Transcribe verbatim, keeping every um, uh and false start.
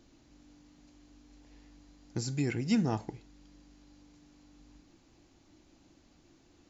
сбер иди нахуй